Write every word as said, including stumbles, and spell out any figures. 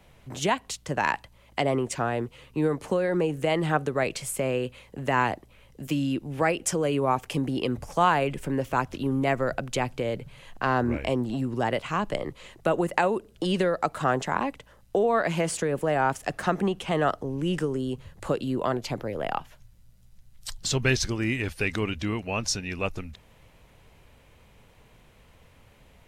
object to that at any time, your employer may then have the right to say that the right to lay you off can be implied from the fact that you never objected um, right. and you let it happen. But without either a contract or a history of layoffs, a company cannot legally put you on a temporary layoff. So basically, if they go to do it once and you let them